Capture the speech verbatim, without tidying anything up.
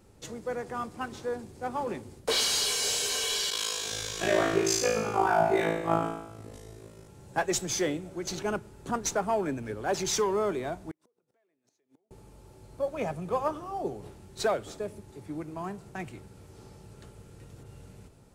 We better go and punch the, the hole in. Anyway, he's still an eye out here uh, at this machine, which is going to punch the hole in the middle. As you saw earlier, we put the bell in the cymbal, but we haven't got a hole. So, Steph, if you wouldn't mind, thank you.